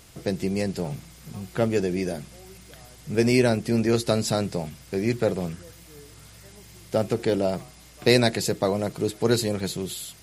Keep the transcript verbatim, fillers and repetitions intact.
arrepentimiento, un cambio de vida. Venir ante un Dios tan santo, pedir perdón. Tanto que la pena que se pagó en la cruz por el Señor Jesús